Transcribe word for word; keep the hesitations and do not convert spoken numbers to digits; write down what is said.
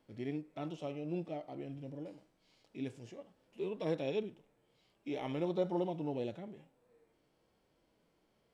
que tienen tantos años, nunca habían tenido problemas. Y les funciona. Tú tienes tu tarjeta de débito. Y a menos que tengas problemas, tú no vas y la cambias.